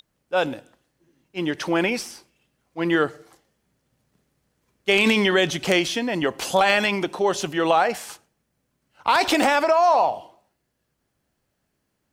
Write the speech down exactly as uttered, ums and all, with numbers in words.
doesn't it? In your twenties, when you're gaining your education and you're planning the course of your life, I can have it all.